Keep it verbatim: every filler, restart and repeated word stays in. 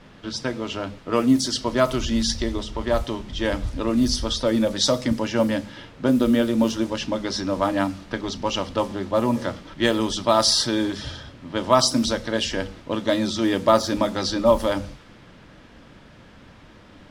Z tego, że rolnicy z powiatu żylińskiego, z powiatu, gdzie rolnictwo stoi na wysokim poziomie, będą mieli możliwość magazynowania tego zboża w dobrych warunkach. Wielu z Was we własnym zakresie organizuje bazy magazynowe.